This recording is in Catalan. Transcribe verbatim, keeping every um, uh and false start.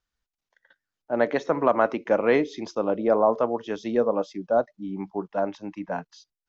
En aquest emblemàtic carrer s'instal·laria l'alta burgesia de la ciutat i importants entitats.